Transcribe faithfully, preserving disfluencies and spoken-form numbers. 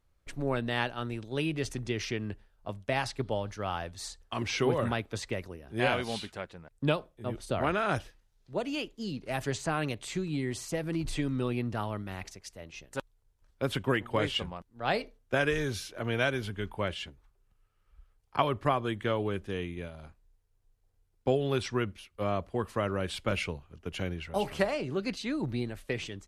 Much more on that on the latest edition of Basketball Drives. I'm sure. With Mike Bisceglia. Yeah, yes. We won't be touching that. Nope. Nope. Sorry. Why not? What do you eat after signing a two-year, seventy-two million dollars max extension? That's a great question. Right? That is. I mean, that is a good question. I would probably go with a uh, boneless ribs, uh, pork fried rice special at the Chinese restaurant. Okay, look at you being efficient.